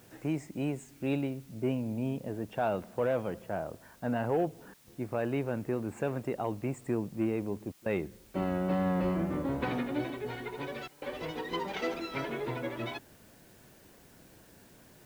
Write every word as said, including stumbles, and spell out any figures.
This is really being me as a child, forever child. And I hope if I live until the seventy, I'll be still be able to play it.